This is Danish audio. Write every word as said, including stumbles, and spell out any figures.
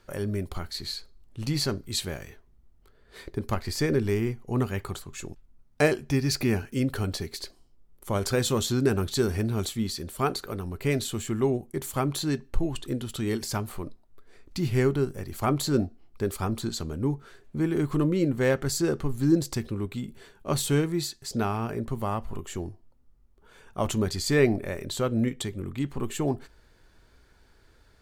almen praksis, ligesom i Sverige. Den praktiserende læge under rekonstruktion. Alt dette sker i en kontekst. For halvtreds år siden annoncerede henholdsvis en fransk og en amerikansk sociolog et fremtidigt postindustrielt samfund. De hævdede, at i fremtiden, den fremtid som er nu, ville økonomien være baseret på vidensteknologi og service snarere end på vareproduktion. Automatiseringen af en sådan ny teknologiproduktion